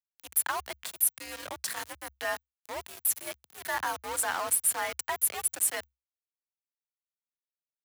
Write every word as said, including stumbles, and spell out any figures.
Geht's auch in Kitzbühel und Travemünde. Wo geht's für Ihre Arosa-Auszeit als erstes hin?